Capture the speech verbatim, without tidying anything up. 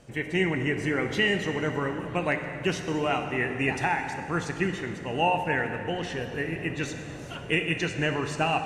In fifteen, when he had zero chance or whatever, but like just throughout the the attacks, the persecutions, the lawfare, the bullshit, it, it just it, it just never stopped.